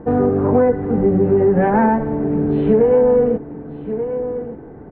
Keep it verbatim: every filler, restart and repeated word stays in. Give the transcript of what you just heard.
Quit that.